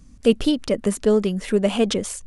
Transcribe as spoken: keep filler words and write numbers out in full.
They peeped at this building through the hedges.